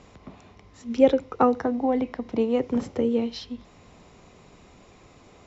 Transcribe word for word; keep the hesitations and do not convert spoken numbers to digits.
сбер алкоголика привет настоящий